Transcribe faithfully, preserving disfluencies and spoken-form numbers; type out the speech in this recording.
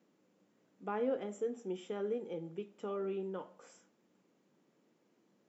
Bio Essence Michelin and Victorinox